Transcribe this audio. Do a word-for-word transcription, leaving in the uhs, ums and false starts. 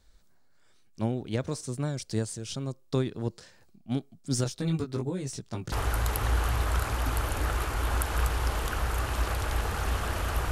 Ну, я просто знаю, что я совершенно той... Вот за что-нибудь другое, если бы там...